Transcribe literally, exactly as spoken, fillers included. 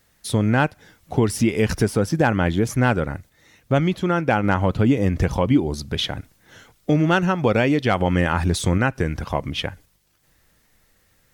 سنت کرسی اختصاصی در مجلس ندارن و میتونن در نهادهای انتخابی عضو بشن. عموماً هم با رأی جوامع اهل سنت انتخاب میشن.